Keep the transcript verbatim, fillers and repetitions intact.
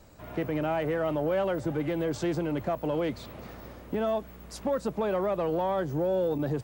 Keeping an eye here on the Whalers, who begin their season in a couple of weeks. You know, sports have played a rather large role in the history